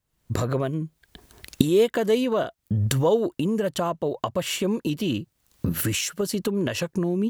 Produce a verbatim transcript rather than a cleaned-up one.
भगवन्! एकदैव द्वौ इन्द्रचापौ अपश्यम् इति विश्वसितुं न शक्नोमि।